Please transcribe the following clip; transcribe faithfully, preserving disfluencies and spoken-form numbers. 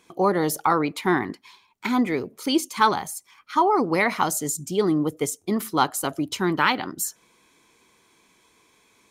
orders are returned. Andrew, please tell us, how are warehouses dealing with this influx of returned items?